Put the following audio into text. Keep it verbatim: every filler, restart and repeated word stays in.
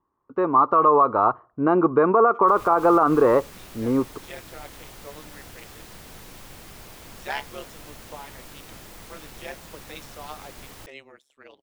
ಜೊತೆ ಮಾತಾಡೋವಾಗ ನಂಗೆ ಬೆಂಬಲ ಕೊಡೋಕ್ಕಾಗಲ್ಲ ಅಂದರೆ ನೀವು Zach Wilson was fine. I think for the Jets, what they saw, I think they were thrilled.